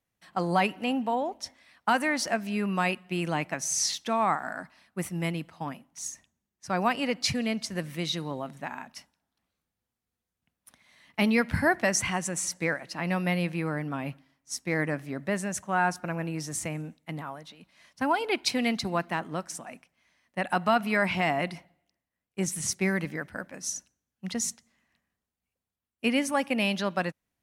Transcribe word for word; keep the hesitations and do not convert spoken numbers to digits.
a lightning bolt. Others of you might be like a star with many points. So I want you to tune into the visual of that. And your purpose has a spirit. I know many of you are in my spirit of your business class, but I'm going to use the same analogy. So I want you to tune into what that looks like, that above your head is the spirit of your purpose. I'm just, it is like an angel, but it's